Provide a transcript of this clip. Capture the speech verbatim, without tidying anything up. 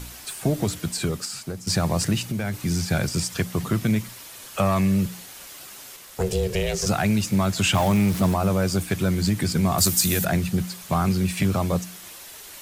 Fokusbezirks. Letztes Jahr war es Lichtenberg, dieses Jahr ist es Treptow-Köpenick. Ähm, und die Idee ist es eigentlich mal zu schauen, normalerweise Vettler Musik ist immer assoziiert eigentlich mit wahnsinnig viel Rambaz.